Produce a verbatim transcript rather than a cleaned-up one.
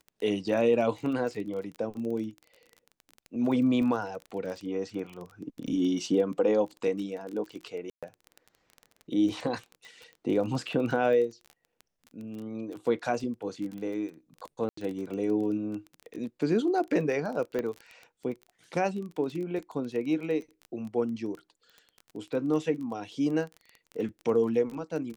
ella era una señorita muy, muy mimada, por así decirlo, y siempre obtenía lo que quería. Y digamos que una vez mmm, fue casi imposible conseguirle un... Pues es una pendejada, pero fue casi imposible conseguirle un bonjour. Usted no se imagina el problema tan